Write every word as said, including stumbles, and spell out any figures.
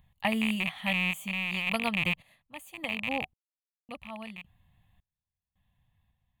ꯑꯩ ꯍꯟꯁꯤꯡ ꯌꯦꯡꯕ ꯉꯝꯗꯦ, ꯃꯁꯤꯅ ꯑꯩꯕꯨ ꯀꯤꯕ ꯐꯥꯎꯍꯜꯂꯤ꯫